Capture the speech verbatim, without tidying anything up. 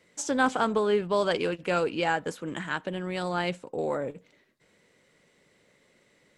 just enough unbelievable that you would go, yeah, this wouldn't happen in real life, or